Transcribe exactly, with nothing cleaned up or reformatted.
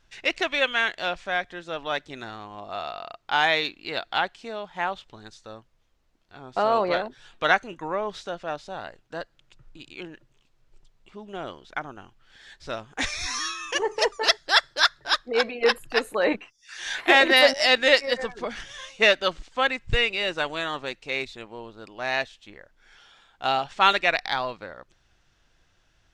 It could be a ma- uh, factors of like you know, uh, I yeah I kill houseplants though. Uh, so Oh but yeah. but I can grow stuff outside. That y- y- who knows? I don't know. So Maybe it's just like and it's then like and then it's a weird. per- yeah. The funny thing is, I went on vacation. What was it last year? Uh, finally got an aloe vera.